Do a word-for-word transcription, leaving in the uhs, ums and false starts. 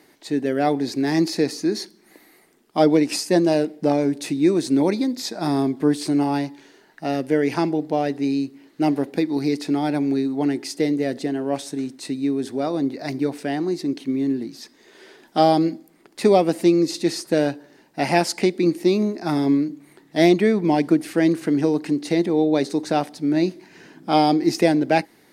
to their elders and ancestors. I would extend that, though, to you as an audience. Um, Bruce and I are very humbled by the number of people here tonight, and we want to extend our generosity to you as well, and, and your families and communities. Um, two other things, just a, a housekeeping thing. Um, Andrew, my good friend from Hill of Content, who always looks after me, um, is down the back.